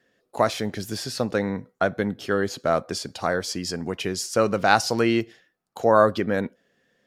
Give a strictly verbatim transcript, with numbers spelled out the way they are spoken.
question, because this is something I've been curious about this entire season, which is, so the Vasily core argument